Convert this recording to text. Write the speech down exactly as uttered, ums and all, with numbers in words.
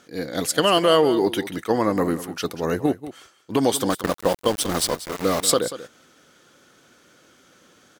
älskar varandra och, och tycker mycket om varandra och vill fortsätta vara ihop. Och då måste man kunna prata om sådana här saker och lösa det.